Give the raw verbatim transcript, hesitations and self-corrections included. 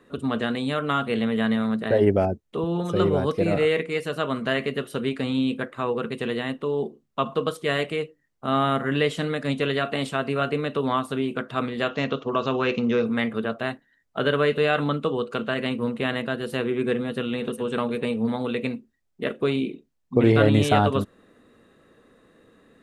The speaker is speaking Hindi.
कुछ मजा नहीं है और ना अकेले में जाने में मजा है। सही बात। तो मतलब सही बात बहुत कह ही रहा रेयर केस ऐसा बनता है कि जब सभी कहीं इकट्ठा होकर के चले जाएं। तो अब तो बस क्या है कि रिलेशन में कहीं चले जाते हैं, शादी वादी में, तो वहां सभी इकट्ठा मिल जाते हैं, तो थोड़ा सा वो एक इंजॉयमेंट हो जाता है। अदरवाइज तो यार मन तो बहुत करता है कहीं घूम के आने का। जैसे अभी भी गर्मियां चल रही हैं तो सोच रहा हूँ कि कहीं घुमाऊं, लेकिन यार कोई कोई मिलता है नहीं नहीं है, या तो साथ में। बस